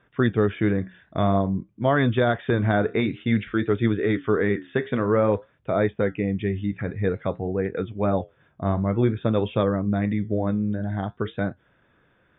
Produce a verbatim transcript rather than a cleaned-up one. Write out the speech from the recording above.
free throw shooting. Um, Marion Jackson had eight huge free throws. He was eight for eight, six in a row to ice that game. Jay Heath had hit a couple late as well. Um, I believe the Sun Devils shot around ninety-one point five percent